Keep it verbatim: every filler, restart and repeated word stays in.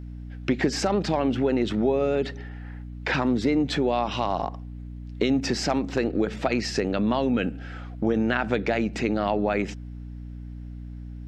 Because sometimes when His Word comes into our heart, into something we're facing, a moment we're navigating our way through,